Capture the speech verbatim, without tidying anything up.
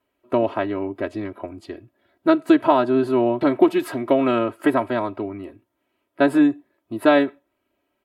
都还有改进的空间。那最怕的就是说，可能过去成功了非常非常的多年，但是你在